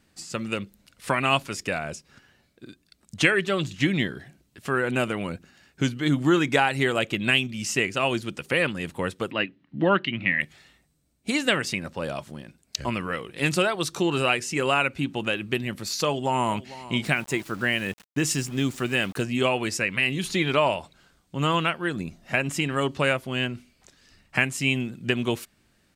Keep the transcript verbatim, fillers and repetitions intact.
some of the front office guys. Jerry Jones Junior for another one, who's who really got here like in ninety-six, always with the family, of course, but like working here. He's never seen a playoff win yeah. on the road. And so that was cool to like see a lot of people that have been here for so long, so long. and you kind of take for granted. This is new for them because you always say, man, you've seen it all. Well, no, not really. Hadn't seen a road playoff win. Hadn't seen them go